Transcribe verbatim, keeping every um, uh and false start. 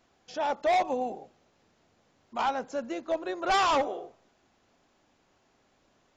שהטוב הוא, ועל הצדיק אומרים רע הוא.